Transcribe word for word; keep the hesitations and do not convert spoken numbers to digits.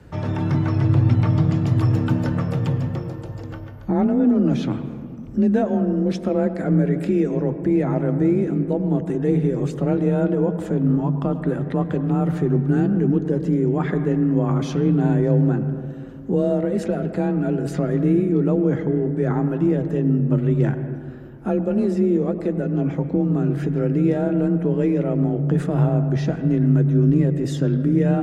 عناوين النشرة: نداء مشترك أمريكي أوروبي عربي انضمت إليه أستراليا لوقف مؤقت لإطلاق النار في لبنان لمدة واحد وعشرين يوما. ورئيس الأركان الإسرائيلي يلوح بعملية برية. البنيزي يؤكد أن الحكومة الفيدرالية لن تغير موقفها بشأن المديونية السلبية